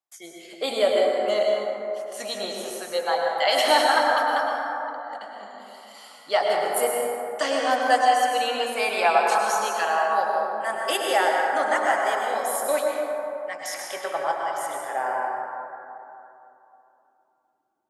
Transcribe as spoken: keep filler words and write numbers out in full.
エリアでね、次に進めないみたいないやでも絶対ファンタジースプリングスエリアは楽しいから、もうなんエリアの中でもすごいなんか仕掛けとかもあったりするから、